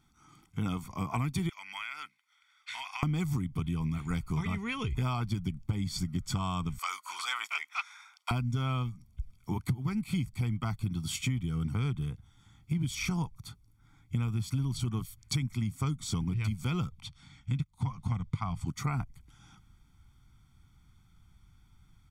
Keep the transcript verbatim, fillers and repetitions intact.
You know, and I did it on my own. I, I'm everybody on that record. Are you I, really? Yeah, I did the bass, the guitar, the vocals, everything. And uh, when Keith came back into the studio and heard it, he was shocked. You know, this little sort of tinkly folk song had yeah. developed into quite, quite a powerful track.